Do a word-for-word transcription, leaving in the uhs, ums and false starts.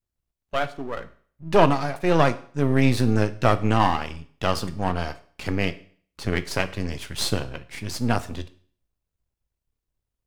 blast away. Don, I feel like the reason that Doug Nye doesn't want to commit to accepting this research has nothing to